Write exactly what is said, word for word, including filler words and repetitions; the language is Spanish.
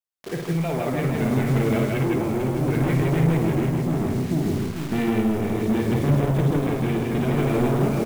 Una guardia